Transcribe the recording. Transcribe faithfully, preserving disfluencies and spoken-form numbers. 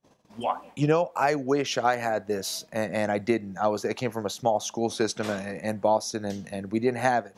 Why? You know, I wish I had this, and, and I didn't. I was I came from a small school system in, in Boston, and, and we didn't have it.